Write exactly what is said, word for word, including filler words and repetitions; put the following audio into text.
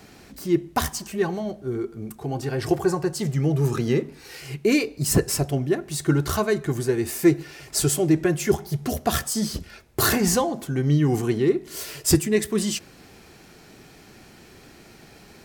qui est particulièrement, euh, comment dirais-je, représentatif du monde ouvrier. Et ça, ça tombe bien, puisque le travail que vous avez fait, ce sont des peintures qui, pour partie, présentent le milieu ouvrier. C'est une exposition